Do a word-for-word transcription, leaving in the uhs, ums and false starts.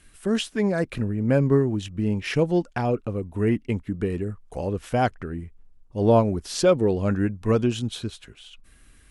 First thing I can remember was being shoveled out of a great incubator called a factory, along with several hundred brothers and sisters.